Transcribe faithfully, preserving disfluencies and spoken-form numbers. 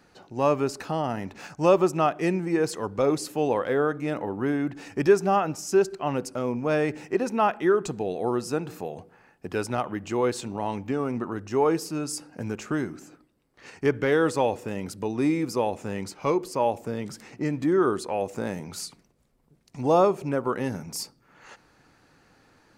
Love is kind. Love is not envious or boastful or arrogant or rude. It does not insist on its own way. It is not irritable or resentful. It does not rejoice in wrongdoing, but rejoices in the truth. It bears all things, believes all things, hopes all things, endures all things. Love never ends.